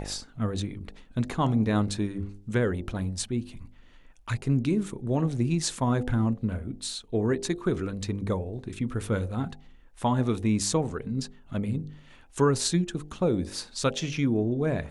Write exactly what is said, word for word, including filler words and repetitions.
Yes, I resumed, and calming down to very plain speaking. I can give one of these five-pound notes, or its equivalent in gold, if you prefer that, five of these sovereigns, I mean, for a suit of clothes such as you all wear.